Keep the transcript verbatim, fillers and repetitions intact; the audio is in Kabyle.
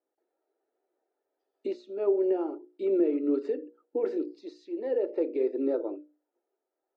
Ismawen-a imaynuten ur ten-tessin ara taggayt-nniḍen.